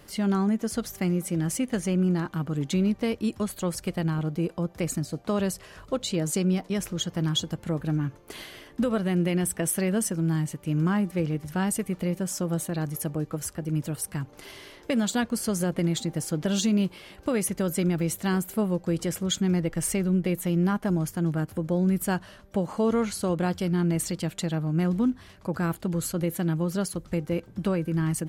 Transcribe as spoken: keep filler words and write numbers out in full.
Националните собственици на сите земји на абориджините и островските народи од Теснесот Торес, од чија земја ја слушате нашата програма. Добар ден, денеска среда, седумнаесети мај две илјади дваесет и трета, со вас е Радица Бојковска-Димитровска. Веднаш накусо за денешните содржини, повестите од земјава и странство во кои ќе слушнеме дека седум деца и натаму остануваат во болница по хорор со обраќајна несреќа вчера во Мелбурн, кога автобус со деца на возраст од пет до единаесет